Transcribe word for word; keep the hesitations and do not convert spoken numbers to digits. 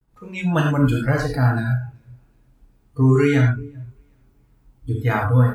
พรุ่งนี้มันวันหยุดราชการนะครับรู้หรือยังหยุดยาวด้วย